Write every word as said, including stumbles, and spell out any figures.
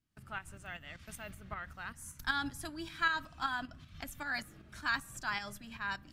What classes are there besides the bar class? Um, so we have, um, as far as class styles, we have